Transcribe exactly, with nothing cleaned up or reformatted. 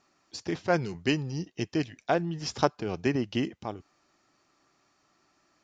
Stefano Benni est élu administrateur délégué par le conseil municipal.